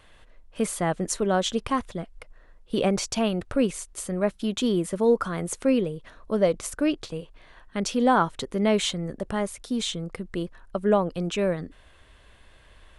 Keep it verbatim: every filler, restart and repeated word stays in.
His servants were largely Catholic. He entertained priests and refugees of all kinds freely, although discreetly, and he laughed at the notion that the persecution could be of long endurance.